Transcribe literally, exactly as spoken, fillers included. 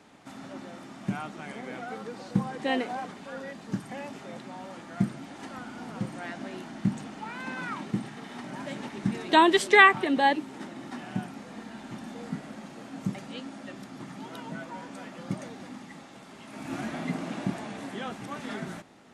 Now it's not going to go. Done it. Don't distract him, bud.